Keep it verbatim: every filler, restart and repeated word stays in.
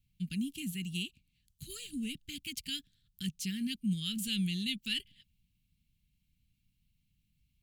company کے ذریعے کھوئے ہوئے پیکج کا اچانک معاوضہ ملنے پر